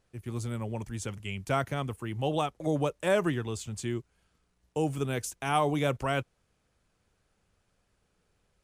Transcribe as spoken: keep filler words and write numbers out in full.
if you're listening on ten thirty-seven the game dot com, the free mobile app, or whatever you're listening to over the next hour. We got Brad